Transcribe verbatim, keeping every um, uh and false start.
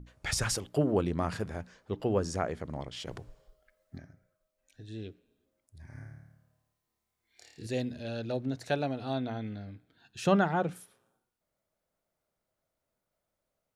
بإحساس القوة اللي ما أخذها، القوة الزائفة من وراء الشابو. عجيب. زين، لو بنتكلم الآن عن شلون أعرف